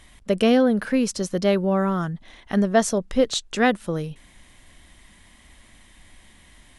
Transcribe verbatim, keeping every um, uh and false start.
The gale increased as the day wore on, and the vessel pitched dreadfully.